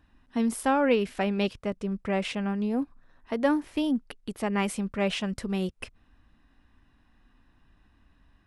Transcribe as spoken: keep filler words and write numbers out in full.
I'm sorry if I make that impression on you. I don't think it's a nice impression to make.